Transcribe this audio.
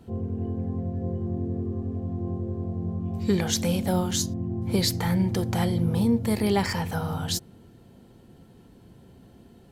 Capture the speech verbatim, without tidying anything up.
Los dedos están totalmente relajados.